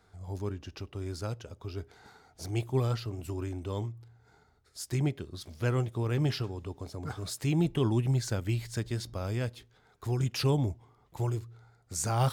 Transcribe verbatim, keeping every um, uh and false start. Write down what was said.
hovoriť, že čo to je zač, akože s Mikulášom Dzurindom, s týmito, s Veronikou Remišovou dokonca, možno, s týmito ľuďmi sa vy chcete spájať? Kvôli čomu? Kvôli záchvatu